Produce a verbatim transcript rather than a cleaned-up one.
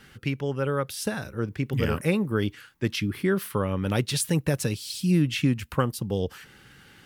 people that are upset or the people that yeah. are angry that you hear from. And I just think that's a huge, huge principle.